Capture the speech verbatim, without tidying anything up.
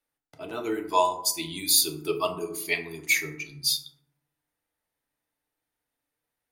Another involves the use of the Bundo family of Trojans.